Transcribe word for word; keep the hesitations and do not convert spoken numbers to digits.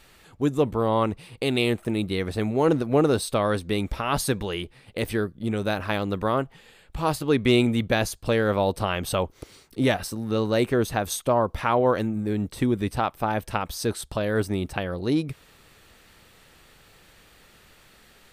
with LeBron and Anthony Davis, and one of the one of the stars being possibly, if you're you know that high on LeBron, possibly being the best player of all time. So yes, the Lakers have star power and then two of the top five, top six players in the entire league.